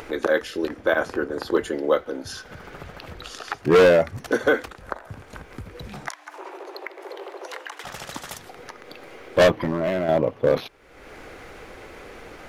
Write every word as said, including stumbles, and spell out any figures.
is actually faster than switching weapons. Yeah. Fucking ran out of us.